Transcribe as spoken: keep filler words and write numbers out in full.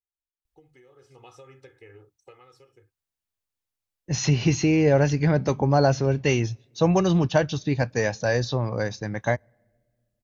cumplidores, nomás ahorita que fue mala suerte. Sí, sí, ahora sí que me tocó mala suerte y son buenos muchachos, fíjate, hasta eso, este, me cae.